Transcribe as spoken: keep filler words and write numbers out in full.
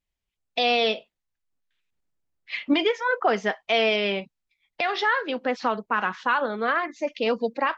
É, me diz uma coisa, é, eu já vi o pessoal do Pará falando, ah, não sei o que, eu vou pra